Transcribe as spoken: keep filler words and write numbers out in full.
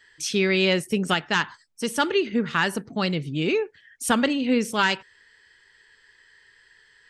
interiors, things like that. So somebody who has a point of view, somebody who's like,